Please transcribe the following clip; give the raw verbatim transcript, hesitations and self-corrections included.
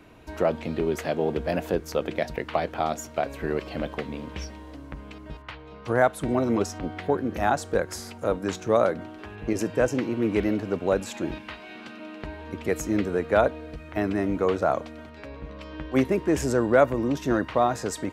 drug can do is have all the benefits of a gastric bypass, but through a chemical means. Perhaps one of the most important aspects of this drug is it doesn't even get into the bloodstream. It gets into the gut and then goes out. We think this is a revolutionary process because